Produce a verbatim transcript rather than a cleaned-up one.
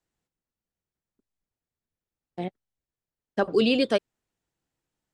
طب قولي لي طيب.